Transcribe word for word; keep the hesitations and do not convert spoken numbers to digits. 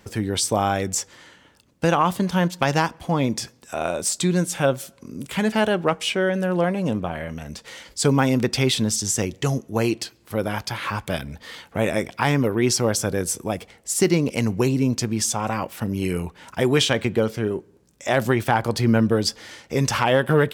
through your slides. But oftentimes by that point, uh, students have kind of had a rupture in their learning environment. So my invitation is to say, don't wait for that to happen, right? I, I am a resource that is like sitting and waiting to be sought out from you. I wish I could go through every faculty member's entire curriculum